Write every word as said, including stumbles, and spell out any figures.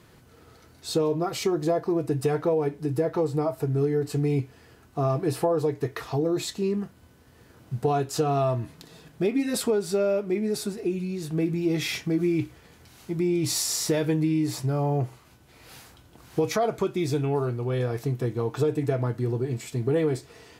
So I'm not sure exactly what the deco, I, the deco is not familiar to me um, as far as like the color scheme, but um, maybe this was uh, maybe this was eighties, maybe ish, maybe maybe seventies. No, we'll try to put these in order in the way I think they go, because I think that might be a little bit interesting. But anyways,